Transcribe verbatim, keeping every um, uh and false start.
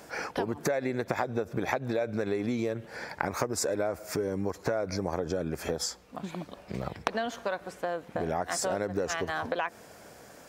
وبالتالي نتحدث بالحد الأدنى ليليا عن خمسة آلاف مرتاد لمهرجان الفحيص. ما شاء الله. نعم. بدنا نشكرك أستاذ. بالعكس أنا بدي أشكرك. بالعكس.